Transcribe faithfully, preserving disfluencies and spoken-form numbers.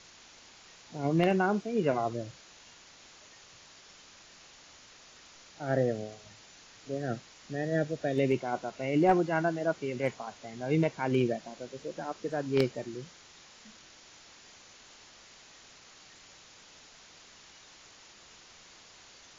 अ, मेरा नाम सही जवाब है। अरे वाह! देखा, मैंने आपको पहले भी कहा था, पहेलियाँ बुझाना मेरा फ़ेवरेट पास टाइम है। अभी मैं खाली ही बैठा था, तो सोचा आपके साथ ये कर लूँ।